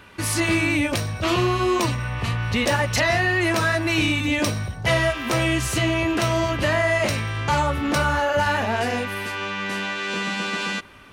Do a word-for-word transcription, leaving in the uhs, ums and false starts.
See you, ooh, did I tell you I need you every single day of my life?